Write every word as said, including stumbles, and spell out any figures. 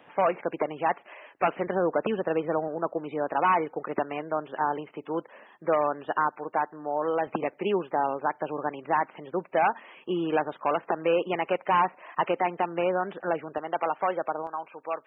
folls capitanejats pels centres educatius a través d'una comissió de treball. Concretament, doncs, l'Institut doncs, ha portat molt les directrius dels actes organitzats, sens dubte, i les escoles també, i en aquest cas, aquest any també doncs, l'Ajuntament de Palafolls, a part de donar un suport